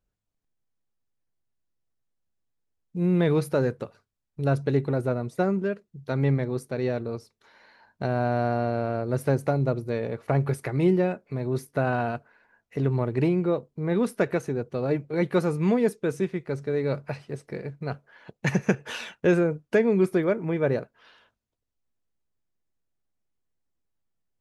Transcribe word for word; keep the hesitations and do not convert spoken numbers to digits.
Me gusta de todo. Las películas de Adam Sandler, también me gustaría los, ah, los stand-ups de Franco Escamilla, me gusta el humor gringo, me gusta casi de todo. Hay, hay cosas muy específicas que digo, ay, es que no. Es, tengo un gusto igual, muy variado.